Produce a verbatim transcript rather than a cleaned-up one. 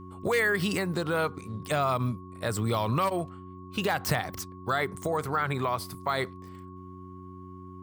where he ended up, um, as we all know, he got tapped, right? Fourth round, he lost the fight.